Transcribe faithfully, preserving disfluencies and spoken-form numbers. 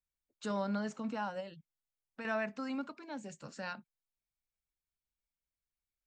Yo no desconfiaba de él. Pero a ver, tú dime qué opinas de esto. O sea,